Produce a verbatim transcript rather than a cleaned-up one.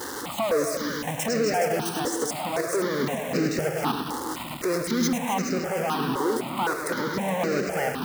Host, activity I D is selected due to the prompt. The infusion has to provide brief part to the plan.